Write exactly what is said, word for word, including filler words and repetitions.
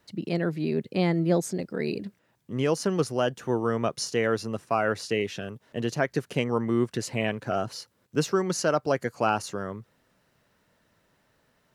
to be interviewed, and Nielsen agreed. Nielsen was led to a room upstairs in the fire station, and Detective King removed his handcuffs. This room was set up like a classroom.